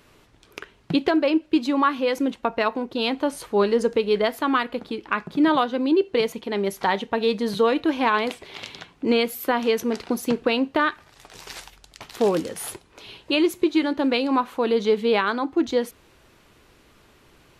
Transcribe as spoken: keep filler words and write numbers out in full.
E também pedi uma resma de papel com quinhentas folhas. Eu peguei dessa marca aqui, aqui na loja Mini Preço, aqui na minha cidade. Paguei dezoito reais nessa resma com cinquenta folhas. E eles pediram também uma folha de E V A, não podia